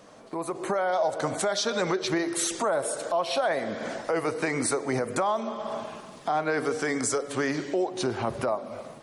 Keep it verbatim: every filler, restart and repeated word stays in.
There was a prayer of confession in which we expressed our shame over things that we have done and over things that we ought to have done.